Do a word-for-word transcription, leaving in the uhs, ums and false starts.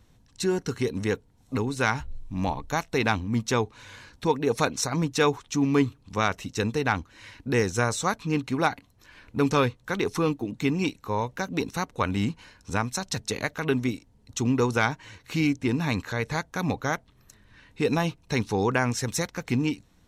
chưa thực hiện việc đấu giá mỏ cát Tây Đằng, Minh Châu thuộc địa phận xã Minh Châu, Chu Minh và thị trấn Tây Đằng để rà soát nghiên cứu lại. Đồng thời, các địa phương cũng kiến nghị có các biện pháp quản lý, giám sát chặt chẽ các đơn vị trúng đấu giá khi tiến hành khai thác các mỏ cát. Hiện nay, thành phố đang xem xét các kiến nghị